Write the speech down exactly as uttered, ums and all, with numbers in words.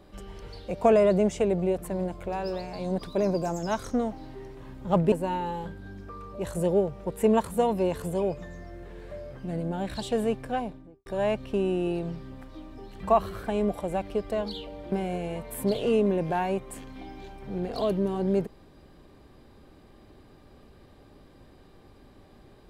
כל הילדים שלי בלי יוצא מן הכלל היו מטופלים וגם אנחנו. רבים יחזרו, רוצים לחזור ויחזרו. ואני מעריכה שזה יקרה. זה יקרה כי כוח החיים הוא חזק יותר. צמאים לבית מאוד מאוד מד...